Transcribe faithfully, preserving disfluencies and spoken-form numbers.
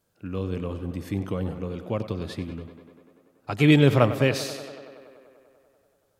Lo de los veinticinco años, lo del cuarto de siglo. Aquí viene el francés.